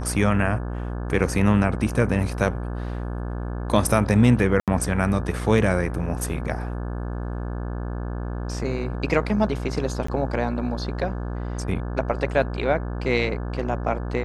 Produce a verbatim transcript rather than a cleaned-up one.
emociona, pero siendo un artista tenés que estar constantemente promocionándote fuera de tu música. Sí, y creo que es más difícil estar como creando música, Sí, la parte creativa, que, que la parte